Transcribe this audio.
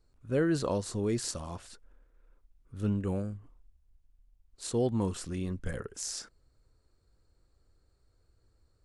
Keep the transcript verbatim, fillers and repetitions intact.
There is also a soft Vendôme, sold mostly in Paris.